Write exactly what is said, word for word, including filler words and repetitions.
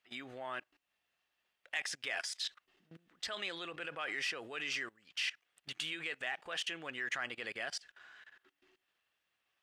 You want X guest. Tell me a little bit about your show. What is your reach? Do you get that question when you're trying to get a guest?